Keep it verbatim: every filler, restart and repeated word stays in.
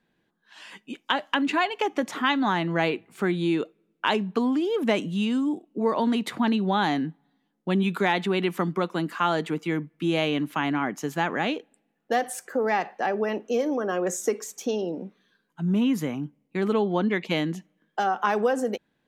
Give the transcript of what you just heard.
I, I'm trying to get the timeline right for you. I believe that you were only twenty-one when you graduated from Brooklyn College with your B A in Fine Arts. Is that right? That's correct. I went in when I was sixteen. Amazing. You're a little wonderkind. Uh, I was an